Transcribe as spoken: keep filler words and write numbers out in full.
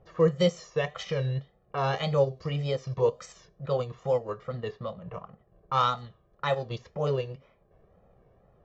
for this section uh, and all previous books going forward from this moment on. Um, I will be spoiling